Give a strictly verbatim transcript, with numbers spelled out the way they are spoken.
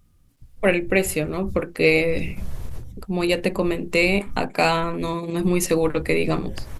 Por el precio, ¿no? Porque, como ya te comenté, acá no, no es muy seguro que digamos.